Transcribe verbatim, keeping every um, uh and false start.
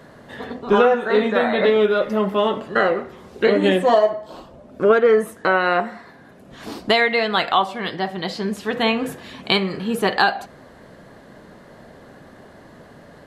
Does that have anything sorry. to do with Uptown Funk? No. But okay. He said, what is, uh, they were doing like alternate definitions for things, and he said up.